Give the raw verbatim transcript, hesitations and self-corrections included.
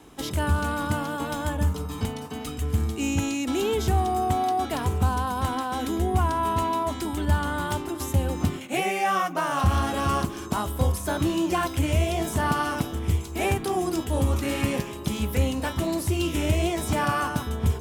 E me joga para o alto, lá pro céu. E agora a força, minha crença, é todo o poder que vem da consciência.